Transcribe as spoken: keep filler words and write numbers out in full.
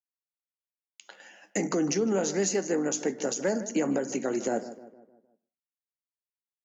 En conjunt l'església té un aspecte esvelt i amb verticalitat.